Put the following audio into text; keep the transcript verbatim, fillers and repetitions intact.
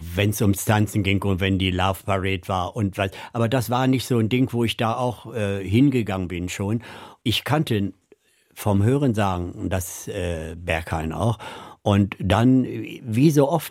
wenn es ums Tanzen ging und wenn die Love Parade war und was. Aber das war nicht so ein Ding, wo ich da auch äh, hingegangen bin schon. Ich kannte vom Hören sagen das äh, Berghain auch. Und dann, wie so oft